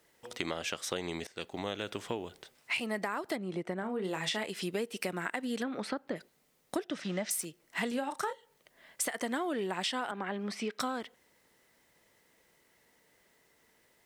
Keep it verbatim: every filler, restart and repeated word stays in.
وقتي مع شخصين مثلكما لا تفوت. حين دعوتني لتناول العشاء في بيتك مع أبي لم أصدق، قلت في نفسي هل يعقل؟ سأتناول العشاء مع الموسيقار